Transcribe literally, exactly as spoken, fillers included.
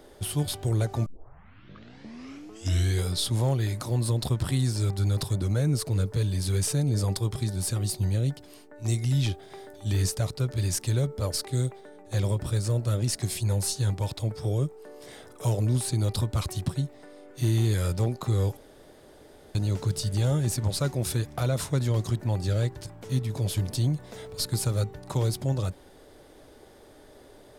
Source pour l'accompagnement. Et euh, souvent les grandes entreprises de notre domaine, ce qu'on appelle les E S N, les entreprises de services numériques, négligent les startups et les scale-up parce qu'elles représentent un risque financier important pour eux. Or nous, c'est notre parti pris et euh, donc euh, on gagne au quotidien et c'est pour ça qu'on fait à la fois du recrutement direct et du consulting parce que ça va correspondre à